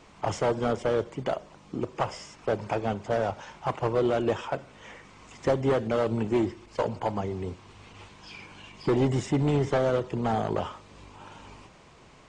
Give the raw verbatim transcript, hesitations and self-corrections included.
Asalnya saya tidak lepaskan tangan saya apabila lihat kejadian dalam negeri seumpama ini. Jadi di sini saya kenal lah